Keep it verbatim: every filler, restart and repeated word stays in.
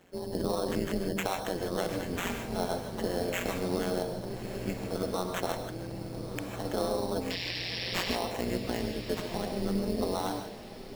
As long as using the truck as a reference uh, to somewhere of the bump truck. I go with small finger planes at this point, and a lot.